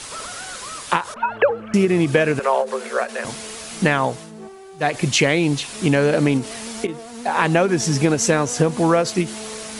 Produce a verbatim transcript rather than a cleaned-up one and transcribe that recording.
I don't see it any better than Auburn's right now. Now, that could change. You know, I mean, it, I know this is going to sound simple, Rusty,